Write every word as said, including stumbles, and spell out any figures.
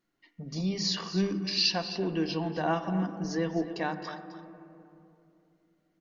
dix rue Chapeau de Gendarme, zéro quatre.